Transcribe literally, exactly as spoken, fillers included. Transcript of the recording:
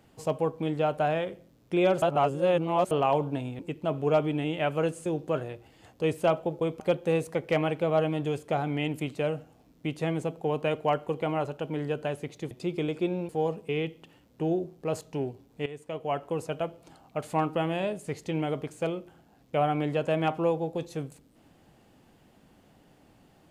Support मिल जाता है। Clear loud नहीं है, इतना बुरा भी नहीं, एवरेज से ऊपर है। तो इससे आपको कोई करते हैं इसका कैमरे के बारे में, जो इसका है मेन फीचर पीछे में सबको होता है, क्वाड कोर कैमरा सेटअप मिल जाता है सिक्सटी, ठीक है, लेकिन four eight two plus two ये इसका क्वाड कोर सेटअप, और फ्रंट पे में सिक्सटीन मेगापिक्सल कैमरा मिल जाता है। मैं आप लोगों को कुछ